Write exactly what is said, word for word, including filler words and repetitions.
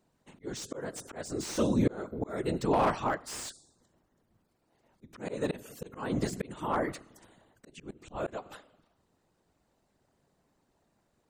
your Spirit's presence sow your word into our hearts. We pray that if the ground has been hard, that you would plough it up.